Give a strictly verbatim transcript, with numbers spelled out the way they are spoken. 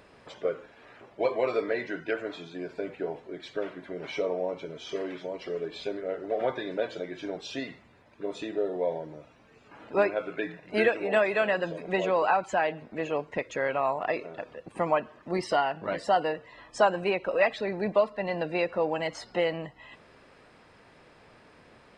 But what what are the major differences do you think you'll experience between a shuttle launch and a Soyuz launch? Or are they similar? One thing you mentioned, I guess you don't see you don't see very well on the. You well, don't have the big. You don't. You know, you don't have the visual outside visual picture at all. I, right. From what we saw, right. we saw the saw the vehicle. Actually, we've both been in the vehicle when it's been.